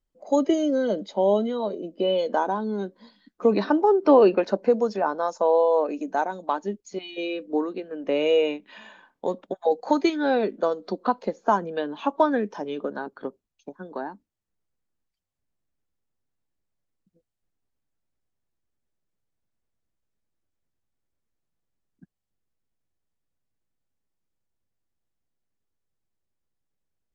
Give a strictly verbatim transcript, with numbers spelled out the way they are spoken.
코딩은 전혀 이게 나랑은 그러게 한 번도 이걸 접해보질 않아서 이게 나랑 맞을지 모르겠는데 어, 어, 코딩을 넌 독학했어? 아니면 학원을 다니거나 그렇게 한 거야?